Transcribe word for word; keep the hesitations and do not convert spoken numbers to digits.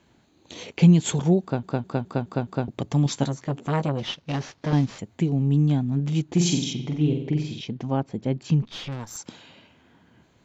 Конец урока, ка-ка-ка-ка-ка, потому что разговариваешь и останься ты у меня на две тысячи две тысячи двадцать один час.